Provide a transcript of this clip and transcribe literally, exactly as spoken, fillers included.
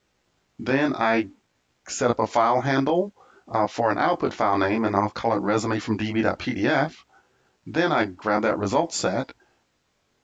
Then I set up a file handle uh, for an output file name, and I'll call it resume from d b dot p d f. Then I grab that result set,